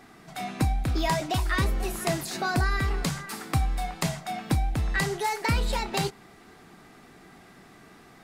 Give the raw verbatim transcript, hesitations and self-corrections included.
Eu de astăzi sunt școlar. Am găzdat și